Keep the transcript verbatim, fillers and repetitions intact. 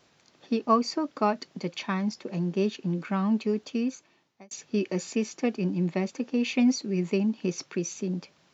He also got the chance to engage in ground duties as he assisted in investigations within his precinct.